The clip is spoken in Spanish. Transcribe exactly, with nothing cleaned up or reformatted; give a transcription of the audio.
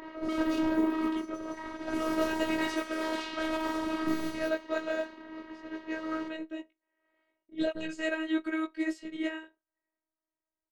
Desde el inicio, pero sería la cual se refiere normalmente. Y la tercera yo creo que sería